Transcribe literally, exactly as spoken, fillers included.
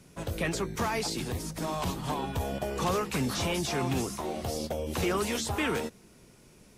can surprise you. Color can change your mood, fill your spirit,